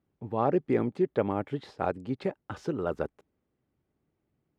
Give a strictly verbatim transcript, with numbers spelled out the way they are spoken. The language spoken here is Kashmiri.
وارٕ پیمتہِ ٹماٹرٕچ سادٕگی چھےٚ اصل لذت ۔